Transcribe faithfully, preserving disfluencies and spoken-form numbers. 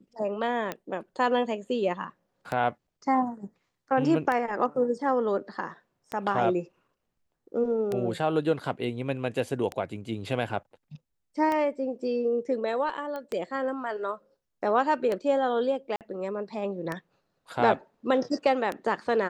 แพงมากแบบถ้านั่งแท็กซี่อะค่ะครับใช่ตอนที่มันไปอะก็คือเช่ารถค่ะสบายเลยครับอืมโอ้เช่ารถยนต์ขับเองนี้มันมันจะสะดวกกว่าจริงๆใช่ไหมครับใช่จริงๆถึงแม้ว่าอ่ะเราเสียค่าน้ำมันเนาะแต่ว่าถ้าเปรียบเทียบเราเรียกแกร็บอย่างเงี้ยมันแพงอยู่นะแบบครับมันคิดกันแบบจากสนาม